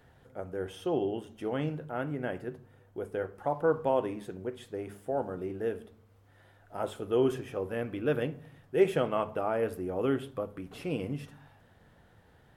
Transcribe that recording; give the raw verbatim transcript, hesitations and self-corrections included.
and their souls joined and united with their proper bodies in which they formerly lived. As for those who shall then be living, they shall not die as the others, but be changed,